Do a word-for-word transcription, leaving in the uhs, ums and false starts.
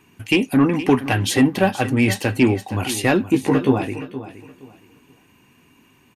convertir en un important centre administratiu, comercial i portuari.